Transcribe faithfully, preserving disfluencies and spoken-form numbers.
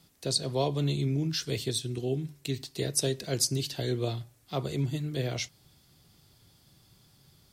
Das erworbene Immunschwäche-Syndrom gilt derzeit als nicht heilbar, aber immerhin beherrschbar.